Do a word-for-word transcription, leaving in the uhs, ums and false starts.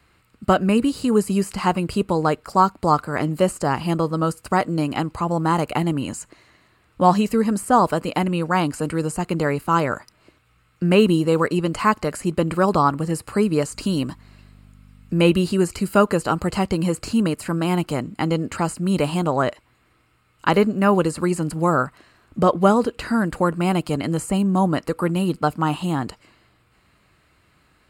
But maybe he was used to having people like Clockblocker and Vista handle the most threatening and problematic enemies, while he threw himself at the enemy ranks and drew the secondary fire. Maybe they were even tactics he'd been drilled on with his previous team. Maybe he was too focused on protecting his teammates from Mannequin and didn't trust me to handle it. I didn't know what his reasons were, but Weld turned toward Mannequin in the same moment the grenade left my hand.